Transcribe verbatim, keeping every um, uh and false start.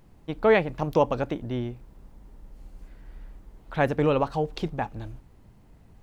ก็ยังเห็นทำตัวปกติดีใครจะไปรู้เลยว่าเขาคิดแบบนั้น